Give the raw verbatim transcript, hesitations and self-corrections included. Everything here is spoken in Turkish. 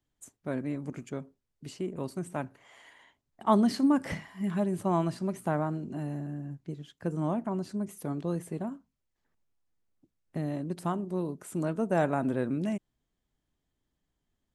Böyle bir vurucu bir şey olsun isterdim. Anlaşılmak, her insan anlaşılmak ister. Ben eee, bir kadın olarak anlaşılmak istiyorum. Dolayısıyla eee, lütfen bu kısımları da değerlendirelim. Ne?